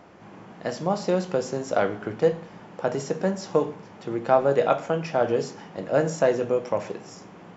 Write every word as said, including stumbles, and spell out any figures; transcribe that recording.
as more salespersons are recruited participants hope to recover their upfront charges and earn sizeable profits